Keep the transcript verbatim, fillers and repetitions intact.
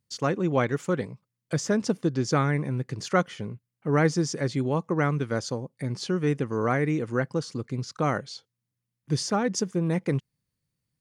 slightly wider footing. A sense of the design and the construction arises as you walk around the vessel and survey the variety of reckless-looking scars. The sides of the neck and